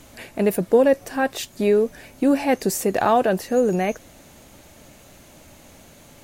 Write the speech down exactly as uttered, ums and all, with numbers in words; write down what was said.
And if a bullet touched you, you had to sit out until the next